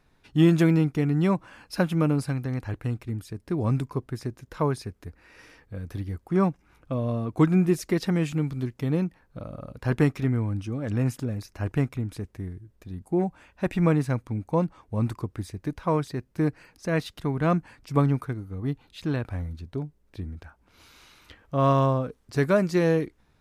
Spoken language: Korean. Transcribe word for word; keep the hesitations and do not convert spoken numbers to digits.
이은정님께는요 삼십만 원 상당의 달팽이 크림 세트, 원두커피 세트, 타월 세트 어, 드리겠고요. 어, 골든디스크에 참여해주시는 분들께는 어, 달팽이 크림의 원조 엘렌슬라에서 달팽이 크림 세트 드리고 해피머니 상품권, 원두커피 세트, 타월 세트, 쌀 십 킬로그램, 주방용 칼과 가위, 실내 방향제도 드립니다. 어, 제가 이제